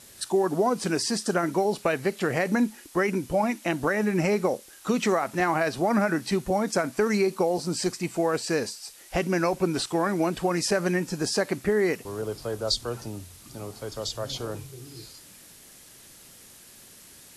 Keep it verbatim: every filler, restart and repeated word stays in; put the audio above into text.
Scored once and assisted on goals by Victor Hedman, Braden Point, and Brandon Hagel. Kucherov now has one hundred two points on thirty-eight goals and sixty-four assists. Hedman opened the scoring one twenty-seven into the second period. We really played desperate, and you know we played to our structure. And